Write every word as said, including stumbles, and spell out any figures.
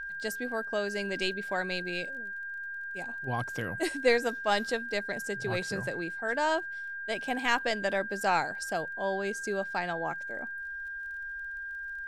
just before closing, the day before maybe. Yeah. Walk through. There's a bunch of different situations that we've heard of that can happen that are bizarre. So always do a final walkthrough.